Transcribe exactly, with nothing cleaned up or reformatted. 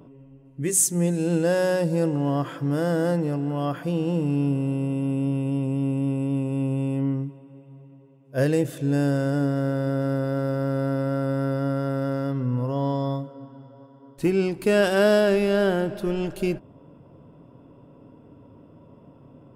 بسم الله الرحمن الرحيم ألف لام را تلك آيات الكتاب